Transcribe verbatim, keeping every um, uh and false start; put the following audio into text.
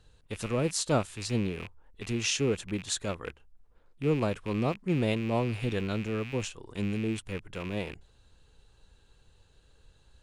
If the right stuff is in you, it is sure to be discovered. Your light will not remain long hidden under a bushel in the newspaper domain.